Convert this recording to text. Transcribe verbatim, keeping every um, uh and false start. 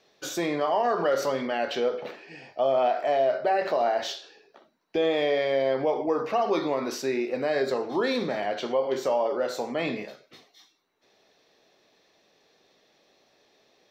Seeing the arm wrestling matchup uh, at Backlash than what we're probably going to see, and that is a rematch of what we saw at WrestleMania.